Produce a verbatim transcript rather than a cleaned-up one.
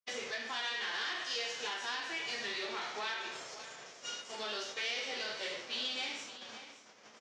Sirven para nadar y desplazarse en medios acuáticos, como los peces, los delfines